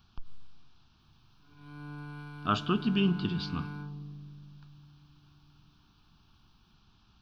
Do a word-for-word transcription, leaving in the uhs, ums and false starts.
А что тебе интересно?